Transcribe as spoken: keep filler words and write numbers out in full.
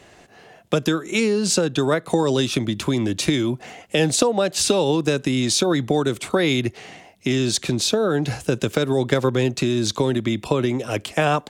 But there is a direct correlation between the two, and so much so that the Surrey Board of Trade is concerned that the federal government is going to be putting a cap